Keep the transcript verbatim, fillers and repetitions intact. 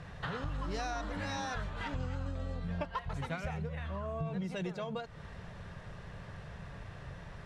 Ya benar. Pasti bisa. bisa. Oh, bisa dicoba.